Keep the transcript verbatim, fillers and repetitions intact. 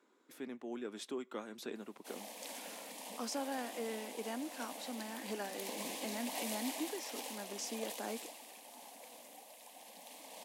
finde en bolig, og hvis du ikke gør, jamen, så ender du på gaden. Og så er der øh, et andet krav, som er, eller øh, en, anden, en anden uvidshed, kan man vel sige, at der ikke